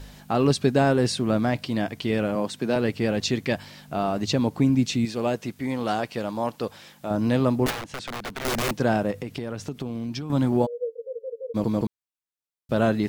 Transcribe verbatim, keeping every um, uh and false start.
all'ospedale sulla macchina, che era ospedale che era circa uh, diciamo quindici isolati più in là, che era morto uh, nell'ambulanza subito prima di entrare, e che era stato un giovane uomo come sparargli